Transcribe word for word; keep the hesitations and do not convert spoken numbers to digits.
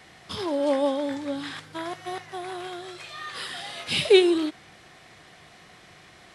Oh, he